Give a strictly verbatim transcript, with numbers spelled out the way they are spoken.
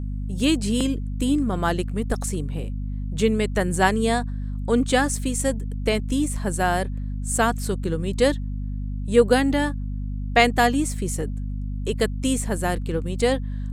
ये झील तीन ममालिक में तक़सीम है, जिनमें तंज़ानिया उनचास फ़ीसद तैंतीस हज़ार सात सौ किलोमीटर, युगांडा पैंतालीस फ़ीसद इकत्तीस हज़ार किलोमीटर